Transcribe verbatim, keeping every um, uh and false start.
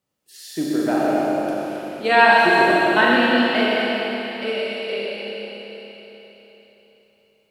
super valuable. Yeah, super valuable. I mean, it,